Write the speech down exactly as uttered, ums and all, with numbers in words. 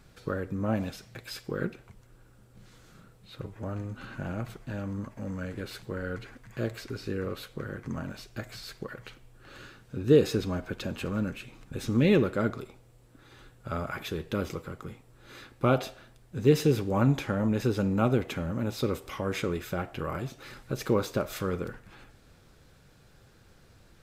squared minus x squared. So one half m omega squared x zero squared minus x squared. This is my potential energy. This may look ugly. Uh, actually, it does look ugly. But this is one term, this is another term, and it's sort of partially factorized. Let's go a step further.